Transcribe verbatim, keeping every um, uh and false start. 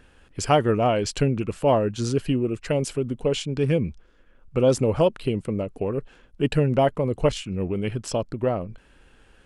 His haggard eyes turned to Defarge as if he would have transferred the question to him, but as no help came from that quarter, they turned back on the questioner when they had sought the ground.